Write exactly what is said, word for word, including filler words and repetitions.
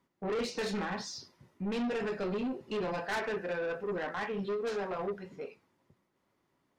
Orestes Mas, membre de Caliu i de la Càtedra de Programari Lliure de la U P C.